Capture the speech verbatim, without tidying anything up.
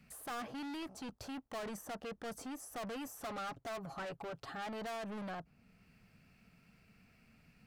साहिलले चिठी पढिसकेपछि सबै समाप्त भएको ठानेर रुन